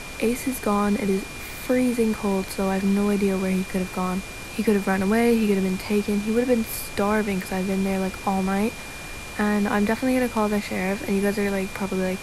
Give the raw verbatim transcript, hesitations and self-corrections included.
Ace is gone. It is freezing cold, so I have no idea where he could have gone. He could have run away, he could have been taken, he would have been starving because I've been there like all night. And I'm definitely gonna call the sheriff, and you guys are like probably like,